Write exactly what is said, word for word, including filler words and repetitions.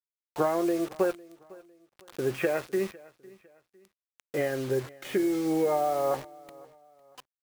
grounding clip to the chassis, and the two uh,